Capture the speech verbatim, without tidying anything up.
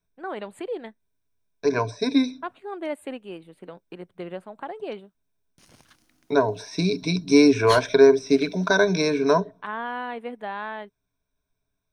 Não, ele é um siri, né? Ele é um siri. Mas por que o nome dele é siriguejo? Ele, é um- ele deveria ser um caranguejo. Não, siriguejo. Eu acho que deve siri com caranguejo, não? Ah, é verdade.